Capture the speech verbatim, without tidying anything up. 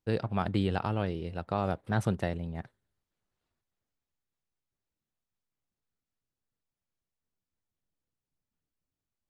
เออออกมาดีแล้วอร่อยแล้วก็แบบน่าสนใจอะไรเงี้ย